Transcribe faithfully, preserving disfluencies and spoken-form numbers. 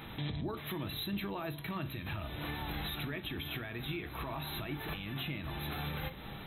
Work from a centralized content hub. Stretch your strategy across sites and channels.